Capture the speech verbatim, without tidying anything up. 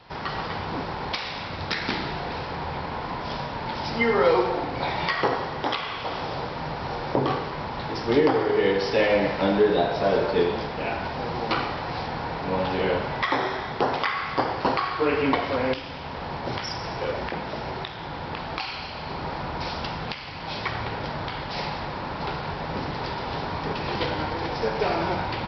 Zero. It's weird over here staring under that side of the table. Yeah. One zero. Breaking the frame. Yep. Step down.